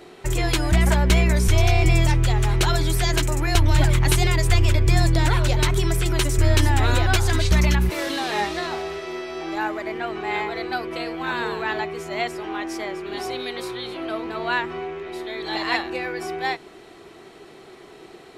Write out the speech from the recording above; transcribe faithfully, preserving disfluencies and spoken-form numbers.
Kill you, that's a bigger sin. Is why would you settle for real ones? I sent out a stack of the deal done. Yeah, I keep my secrets and spill none. Yeah, bitch, I'm a threat and I fear none. Y'all already know, man. Already know, K one. I move around like it's an S on my chest. When you see me in the streets, you know, know why. Straight like that. I get respect.